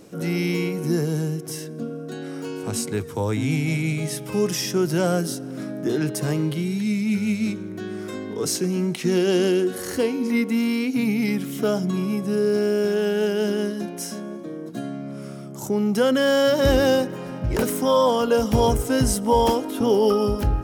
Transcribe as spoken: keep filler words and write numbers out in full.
دیدت فصل پاییز پر شده از دلتنگی، واسه این که خیلی دیر فهمیدت. خوندن یه فال حافظ با تو